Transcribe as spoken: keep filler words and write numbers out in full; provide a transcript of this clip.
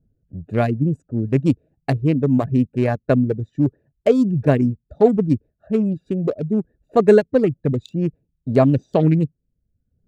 Driving ꯁ꯭ꯀꯨꯜꯗꯒꯤ ꯑꯍꯦꯟꯕ ꯃꯍꯩ ꯀꯌꯥ ꯇꯝꯂꯕꯁꯨ ꯑꯩꯒꯤ ꯒꯥꯔꯤ ꯊꯧꯕꯒꯤ ꯍꯩꯁꯤꯡꯕ ꯑꯗꯨ ꯐꯒꯠꯂꯛꯄ ꯂꯩꯇꯕꯁꯤ ꯌꯥꯝꯅ ꯁꯥꯎꯅꯤꯡꯉꯤ꯫